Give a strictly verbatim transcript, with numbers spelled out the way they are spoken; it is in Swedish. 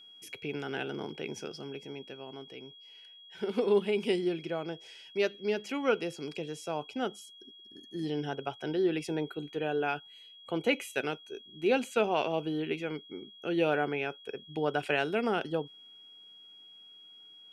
pinnarna eller någonting så, som liksom inte var någonting att hänga i julgranen. Men jag, men jag tror att det som kanske saknats i den här debatten, det är ju liksom den kulturella kontexten. Att dels så har, har vi ju liksom att göra med att båda föräldrarna jobbar